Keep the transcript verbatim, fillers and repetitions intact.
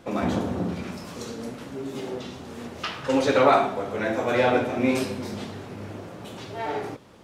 ¿Cómo se trabaja? Pues con estas variables también